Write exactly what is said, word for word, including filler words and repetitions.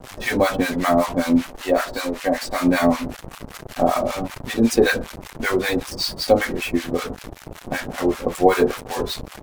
too much in his mouth, and he accidentally drank some down. Uh, he didn't say that there was any stomach issues, but I, I would avoid it, of course.